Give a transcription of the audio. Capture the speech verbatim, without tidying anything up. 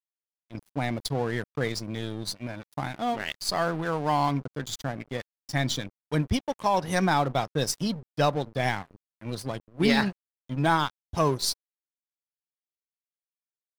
inflammatory or crazy news, and then it's fine. Oh, right. Sorry, we were wrong, but they're just trying to get attention. When people called him out about this, he doubled down and was like, we yeah. do not post